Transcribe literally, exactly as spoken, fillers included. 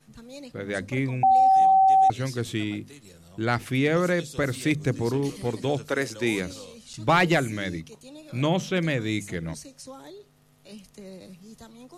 También es de aquí una situación que si la fiebre persiste por, un, por dos, tres días, vaya al médico, no se medique, no. Este, y también con